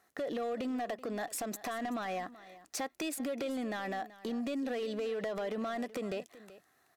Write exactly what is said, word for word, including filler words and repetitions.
loading നടക്കുന്ന സംസ്ഥാനമായ ഛത്തീസ്ഗഡിൽ നിന്നാണ് ഇന്ത്യൻ റെയിൽവേയുടെ വരുമാനത്തിന്റെ